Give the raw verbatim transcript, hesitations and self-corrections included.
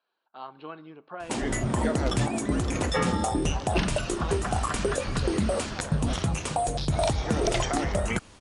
I'm joining you to pray.